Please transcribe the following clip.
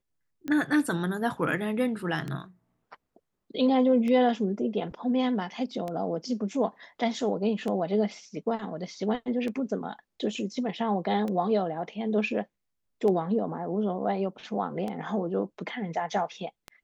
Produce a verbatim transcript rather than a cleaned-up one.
那那怎么能在火车站认出来呢？应该就约了什么地点碰面吧，太久了我记不住。但是我跟你说，我这个习惯，我的习惯就是不怎么，就是基本上我跟网友聊天都是就网友嘛，无所谓，又不是网恋，然后我就不看人家照片，